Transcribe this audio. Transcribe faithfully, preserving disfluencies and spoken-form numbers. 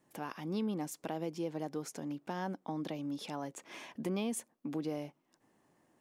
a nimi nás prevedie veľa dôstojný pán Ondrej Michalec. Dnes bude